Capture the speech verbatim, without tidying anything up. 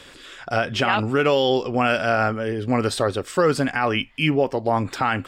Uh, John yep. Riddle one of, um, is one of the stars of Frozen. Ali Ewoldt, a long time